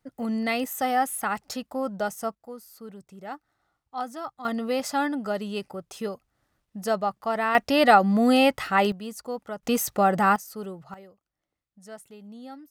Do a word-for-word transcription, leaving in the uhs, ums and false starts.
उन्नाइस सय साट्ठीको दशकको सुरुतिर अझ अन्वेषण गरिएको थियो जब कराटे र मुए थाईबिचको प्रतिस्पर्धा सुरु भयो, जसले नियम